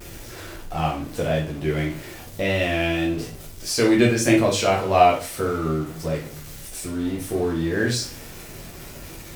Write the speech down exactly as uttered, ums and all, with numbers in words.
um, that I had been doing. And so we did this thing called Chocolat for like three, four years.